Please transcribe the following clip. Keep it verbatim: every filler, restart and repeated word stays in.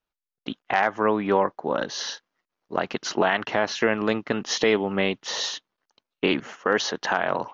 The Avro York was, like its Lancaster and Lincoln stablemates, a versatile